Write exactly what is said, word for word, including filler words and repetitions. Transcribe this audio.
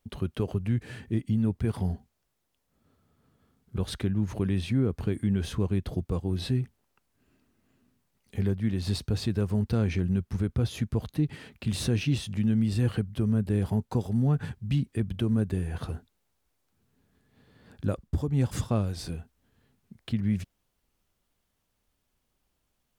tordu et inopérant. Lorsqu'elle ouvre les yeux après une soirée trop arrosée, elle a dû les espacer davantage, elle ne pouvait pas supporter qu'il s'agisse d'une misère hebdomadaire, encore moins bi-hebdomadaire. La première phrase qui lui